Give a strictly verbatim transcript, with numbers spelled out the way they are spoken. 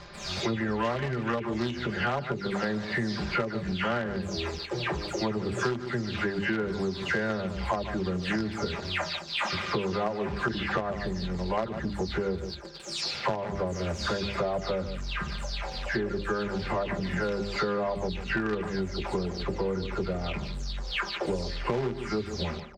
When the Iranian Revolution happened in nineteen seventy-nine, one of the first things they did was ban popular music. So that was pretty shocking, and a lot of people did songs on that. Frank Zappa, David Byrne, Talking Heads, their album Zero Music was devoted to that. Well, so is this one.